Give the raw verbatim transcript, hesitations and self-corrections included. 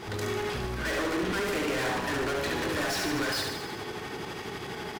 I opened my video and looked at the best and worst